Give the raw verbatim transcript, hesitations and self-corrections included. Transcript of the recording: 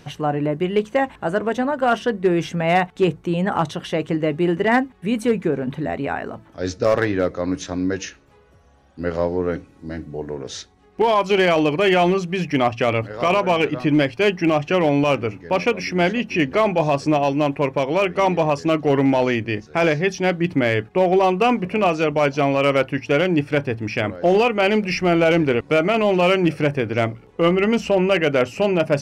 ilə birlikdə Azərbaycana qarşı döyüşməyə getdiyini açıq şəkildə bildirən video görüntülər yayılıb. Այս դառը իրականության մեջ մեղավոր ենք մենք բոլորս. Bu acı reallıqda yalnız biz günahkarıq. Qarabağı itirməkdə günahkar onlardır. Başa düşməliyik ki, qan bahasına alınan torpaqlar qan bahasına qorunmalı idi. Hələ heç nə bitməyib. Doğulandan bütün Azərbaycanlara və türklərə nifrət etmişəm. Onlar mənim düşmənlərimdir və mən onlara nifrət edirəm. Ömrümün sonuna qədər son nəfəs